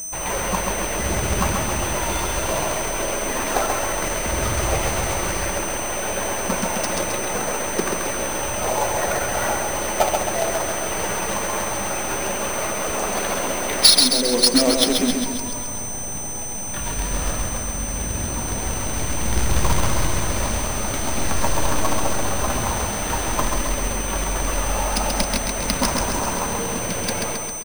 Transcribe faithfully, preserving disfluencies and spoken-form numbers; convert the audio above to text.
Somebody was not choosing.